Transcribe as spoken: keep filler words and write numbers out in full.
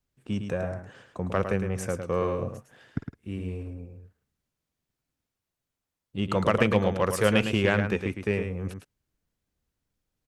quita, comparten mesa todo y, y comparten como porciones gigantes, ¿viste?